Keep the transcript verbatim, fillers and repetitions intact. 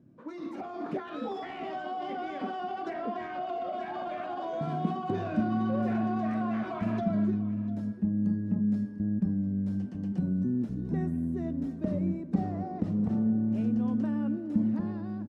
We some kind of